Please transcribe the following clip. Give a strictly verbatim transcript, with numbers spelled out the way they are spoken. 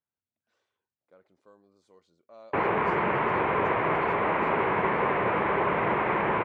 Gotta confirm with the sources. Uh,